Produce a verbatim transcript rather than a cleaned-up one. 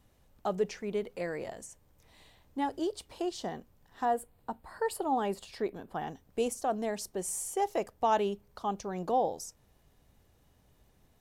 of the treated areas. Now, each patient has a personalized treatment plan based on their specific body contouring goals.